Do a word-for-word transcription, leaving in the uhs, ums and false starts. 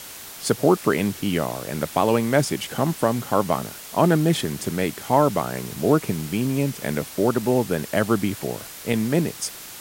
Support for N P R and the following message come from Carvana, on a mission to make car buying more convenient and affordable than ever before. In minutes,